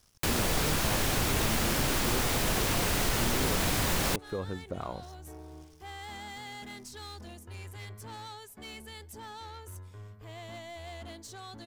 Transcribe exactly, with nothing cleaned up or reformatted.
Fulfill his vows. Head and shoulders, knees and toes, knees and toes, head and shoulders.